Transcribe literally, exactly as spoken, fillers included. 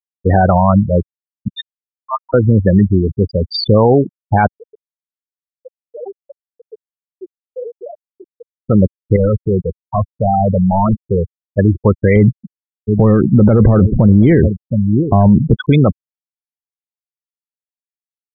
they had on, like, President's energy was just like so happy from the character, the tough guy, the monster that he's portrayed for the better part of twenty years. Um, between the